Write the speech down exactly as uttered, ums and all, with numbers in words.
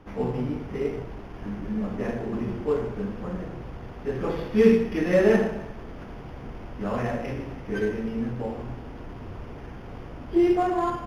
Och vi ser att det är ordet orten for det. Det skal styrke dere. Ja, jeg elsker dere, mine barn. Gi meg